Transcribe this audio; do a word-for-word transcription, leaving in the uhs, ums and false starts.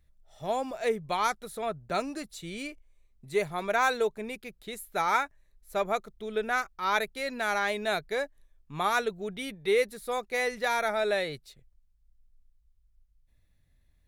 हम एहि बातसँ दङ्ग छी जे हमरा लोकनिक खिस्सा सभक तुलना आर.के. नारायणक मालगुडी डेजसँ कयल जा रहल अछि।